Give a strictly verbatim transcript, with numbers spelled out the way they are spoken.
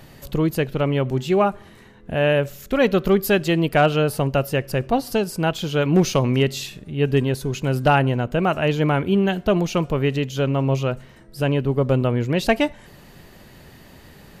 w trójce, która mnie obudziła, w której to trójce dziennikarze są tacy jak całej Polsce, znaczy, że muszą mieć jedynie słuszne zdanie na temat, a jeżeli mają inne, to muszą powiedzieć, że no może za niedługo będą już mieć takie.